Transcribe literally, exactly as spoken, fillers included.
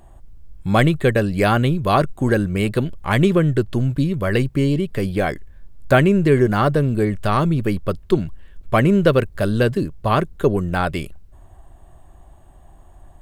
மணிகடல் யானை வார்குழல் மேகம் அணிவண்டு தும்பி வளைபேரி கையாழ் தணிந்தெழு நாதங்கள் தாமிவை பத்தும் பணிந்தவர்க் கல்லது பார்க்க வொண்ணாதே.